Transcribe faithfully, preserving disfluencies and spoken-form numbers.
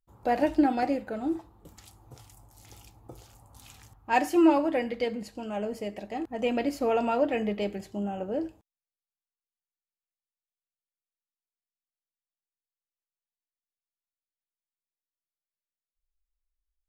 பரட்டின மாதிரி இருக்கணும். அரிசி மாவு ரெண்டு டேபிள் ஸ்பூன் அளவு சேர்த்துருக்கேன். அதே மாதிரி சோள மாவு ரெண்டு டேபிள் ஸ்பூன் அளவு.